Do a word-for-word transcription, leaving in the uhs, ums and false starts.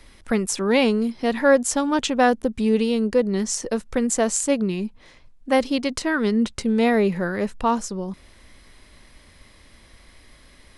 Prince Ring had heard so much about the beauty and goodness of Princess Signy that he determined to marry her if possible.